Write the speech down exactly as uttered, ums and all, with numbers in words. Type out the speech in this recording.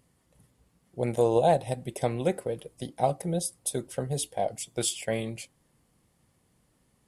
When the lead had become liquid, the alchemist took from his pouch the strange